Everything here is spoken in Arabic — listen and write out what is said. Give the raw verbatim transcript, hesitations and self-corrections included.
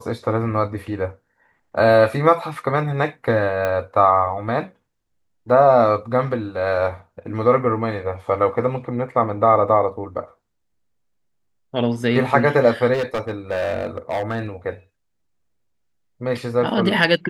قشطة، لازم نودي فيه ده. آه في متحف كمان هناك، آه بتاع عمان ده، جنب ال- آه، المدرج الروماني ده، فلو كده ممكن نطلع من ده على ده على طول بقى. خلاص زي دي الفل. الحاجات الأثرية بتاعت ال- آه، عمان وكده. ماشي زي اه دي الفل. حاجات